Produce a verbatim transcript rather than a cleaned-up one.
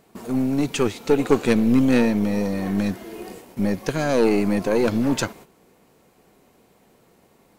Un hecho histórico que a mí me, me, me, me trae y me traía muchas